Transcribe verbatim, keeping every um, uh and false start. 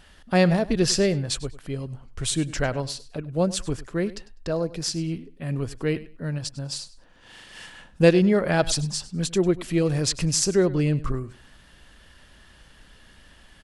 I am happy to say, Miss Wickfield, pursued Traddles, at once with great delicacy and with great earnestness, that in your absence Mister Wickfield has considerably improved.